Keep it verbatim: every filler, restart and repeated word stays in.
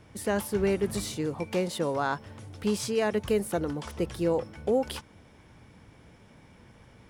ニューサウスウェールズ州保健省は ピーシーアール 検査の目的を大きく